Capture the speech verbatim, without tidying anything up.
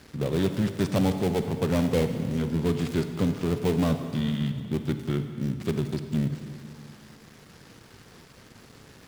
Dalej, oczywiście samo słowo propaganda wywodzi się z kontrreformacji i dotyczy przede wszystkim